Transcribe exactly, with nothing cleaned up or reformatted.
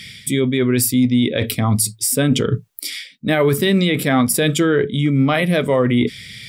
you'll be able to see the Accounts Center. Now, within the Account Center, you might have already